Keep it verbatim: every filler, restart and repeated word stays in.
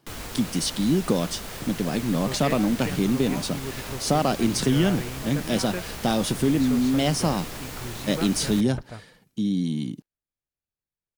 gik det skide godt, men det var ikke nok. Så er der nogen, der henvender sig. Så er der intrigerne. Ikke? Altså, der er jo selvfølgelig masser af intriger i